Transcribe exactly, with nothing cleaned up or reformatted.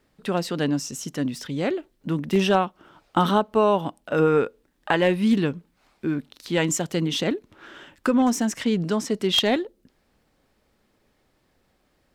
Structuration d'un site industriel. Donc déjà, un rapport euh, à la ville euh, qui a une certaine échelle. Comment on s'inscrit dans cette échelle ?